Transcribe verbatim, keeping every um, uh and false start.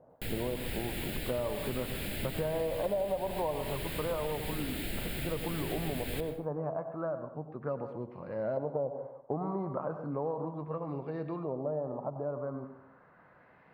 اللي هو وبتاع وكده. بس يعني انا انا برضه علشان كنت طريقه، هو كل بحس كده كل ام مصريه كده ليها اكله بتحط فيها بصمتها. يعني انا مثلا امي بحس اللي هو الرز والفراخ والملوخيه دول والله يعني ما حد يعرف يعمل